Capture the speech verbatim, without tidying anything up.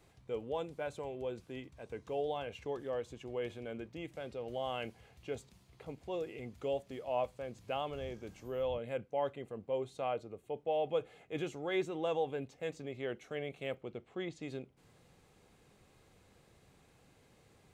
The one best one was the at the goal line, a short yard situation, and the defensive line just completely engulfed the offense, dominated the drill, and had barking from both sides of the football. But it just raised the level of intensity here at training camp with the preseason